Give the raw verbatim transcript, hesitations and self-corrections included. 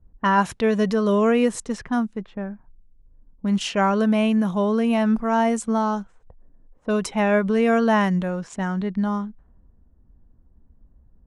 After the dolorous discomfiture, when Charlemagne the holy emprise lost, so terribly Orlando sounded not.